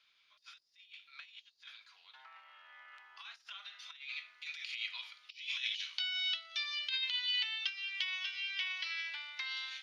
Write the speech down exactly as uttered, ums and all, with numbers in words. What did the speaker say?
to the C major seven chord, I started playing in the key of G major.